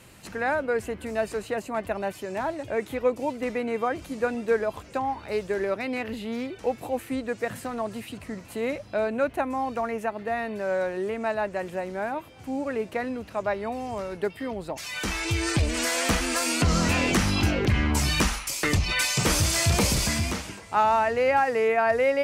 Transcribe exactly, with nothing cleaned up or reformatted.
Club, c'est une association internationale euh, qui regroupe des bénévoles qui donnent de leur temps et de leur énergie au profit de personnes en difficulté, euh, notamment dans les Ardennes, euh, les malades d'Alzheimer, pour lesquels nous travaillons euh, depuis onze ans. Allez, allez, allez, allez.